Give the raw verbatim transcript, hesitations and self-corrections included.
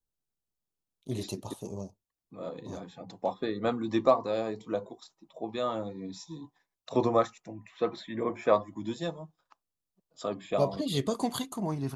Il était C'était, parfait, ouais. ouais, il Ouais. avait fait un temps parfait. Et même le départ derrière et tout, la course, c'était trop bien. Et c'est trop dommage qu'il tombe tout seul parce qu'il aurait pu faire du coup deuxième, hein. Ça aurait pu faire Bah, un. après, j'ai pas compris comment il est